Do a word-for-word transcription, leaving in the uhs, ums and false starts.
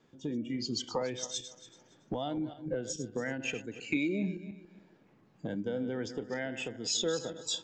in Jesus Christ, one as the branch of the king, and then there is the branch of the servant.